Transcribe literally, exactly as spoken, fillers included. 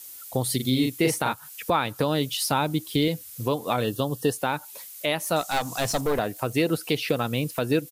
conseguir testar. Tipo, ah, então a gente sabe que, vamos, aliás, vamos testar essa, essa abordagem, fazer os questionamentos, fazer